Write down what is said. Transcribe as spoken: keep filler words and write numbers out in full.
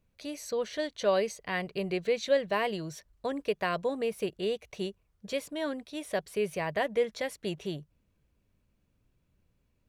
कि social choice and individual values उन किताबों में से एक थी जिसमें उनकी सबसे ज्यादा दिलचस्पी थी।